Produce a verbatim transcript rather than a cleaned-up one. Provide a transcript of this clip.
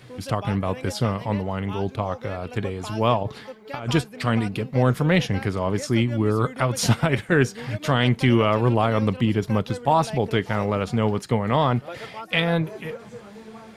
was talking about this uh, on the Wine and Gold Talk uh, today as well. Uh, just trying to get more information, because obviously we're outsiders trying to uh, rely on the beat as much as possible to kind of let us know what's going on. And it,